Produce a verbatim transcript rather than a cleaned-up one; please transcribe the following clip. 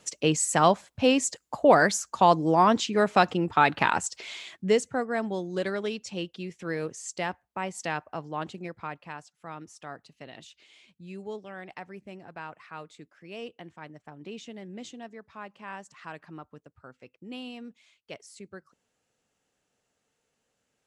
a self-paced course called Launch Your Fucking Podcast. This program will literally take you through step by step of launching your podcast from start to finish. You will learn everything about how to create and find the foundation and mission of your podcast, how to come up with the perfect name, get super clear